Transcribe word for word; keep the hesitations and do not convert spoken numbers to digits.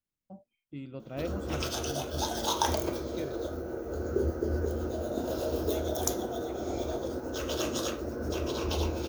y lo traemos y lo recogemos en la casa. ¿Qué quieres?